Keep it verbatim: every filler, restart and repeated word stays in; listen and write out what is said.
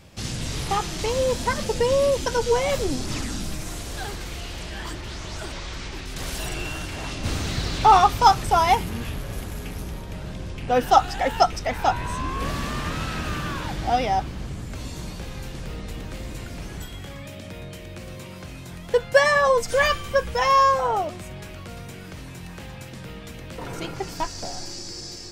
Tappy, Tappy for the win! Oh, fuck's eye! Go fucks, go fucks, go fucks! Oh yeah. The bells! Grab the bells! Secret factor.